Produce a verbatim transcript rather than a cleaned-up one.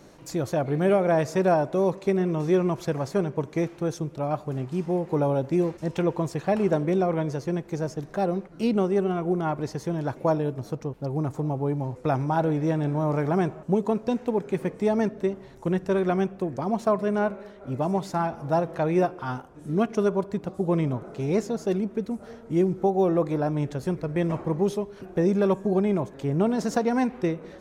Sí, o sea, primero agradecer a todos quienes nos dieron observaciones, porque esto es un trabajo en equipo, colaborativo entre los concejales y también las organizaciones que se acercaron y nos dieron algunas apreciaciones las cuales nosotros de alguna forma pudimos plasmar hoy día en el nuevo reglamento. Muy contento porque efectivamente con este reglamento vamos a ordenar y vamos a dar cabida a nuestros deportistas puconinos, que ese es el ímpetu y es un poco lo que la administración también nos propuso, pedirle a los puconinos que no necesariamente